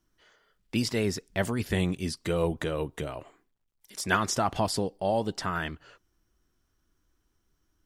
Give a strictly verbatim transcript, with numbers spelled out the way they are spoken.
These days, everything is go, go, go. It's nonstop hustle all the time.